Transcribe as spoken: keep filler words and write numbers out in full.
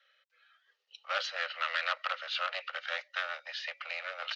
Va ser nomenat professor i prefecte de disciplina del